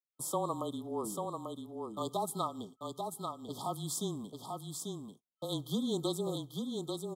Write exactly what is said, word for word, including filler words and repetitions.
sowing a mighty warrior, sowing a mighty warrior. Like, that's not me. Like, that's not me. Like, have you seen me? Like, have you seen me? And Gideon doesn't, and Gideon doesn't